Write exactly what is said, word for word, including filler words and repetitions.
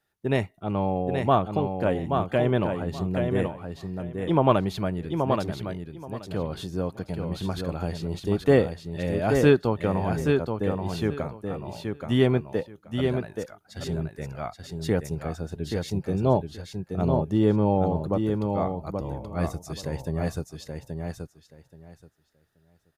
でね、あのーね、まあ今回にかいめの配信なんで、今まだ三島にいるんですね。今まだ三島にいるんですね。今日は静岡県の三島市から配信していて、えー、明日東京の方に向かっていっしゅうかん、ディーエム って、ディーエム って写真展がしがつに開催される写真展の、あの ディーエム を配ったりとか、あと挨拶したい人に挨拶したい人に挨拶したい人に挨拶したい人に挨拶